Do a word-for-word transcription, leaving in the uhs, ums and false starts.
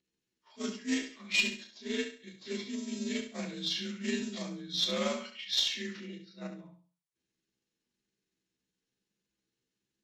produits injectés est éliminé par les urines dans les heures qui suivent l'examen.